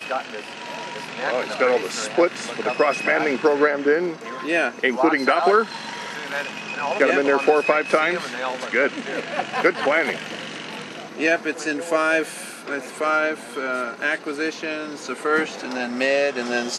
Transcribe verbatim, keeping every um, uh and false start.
Gotten this, this oh, it's got all the splits with the cross-banding programmed in, yeah, including Doppler. Got them in there four or five times. It's good. Good planning. Yep, it's in five, it's five uh, acquisitions, the first, and then mid, and then